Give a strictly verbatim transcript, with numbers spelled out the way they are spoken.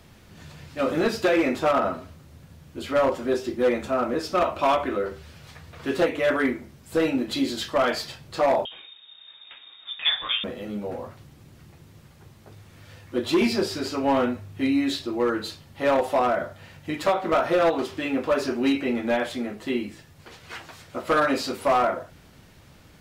You know, in this day and time, this relativistic day and time, it's not popular to take everything that Jesus Christ taught anymore. But Jesus is the one who used the words hellfire, who talked about hell as being a place of weeping and gnashing of teeth, a furnace of fire.